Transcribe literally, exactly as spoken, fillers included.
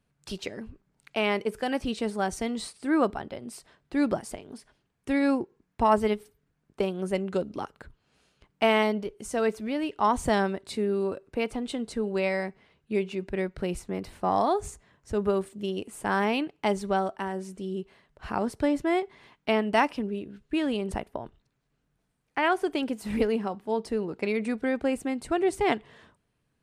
teacher. And it's going to teach us lessons through abundance, through blessings, through positive things and good luck. And so it's really awesome to pay attention to where your Jupiter placement falls. So both the sign as well as the house placement. And that can be really insightful. I also think it's really helpful to look at your Jupiter placement to understand